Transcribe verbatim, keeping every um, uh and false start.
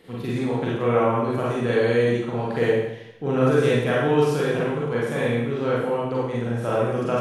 muchísimo, que el programa es muy fácil de ver y como que uno se siente a gusto, es algo que puedes tener incluso de fondo mientras estás haciendo otras